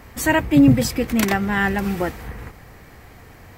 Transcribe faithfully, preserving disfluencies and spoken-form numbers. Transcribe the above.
Sarap din yung biscuit nila, malambot.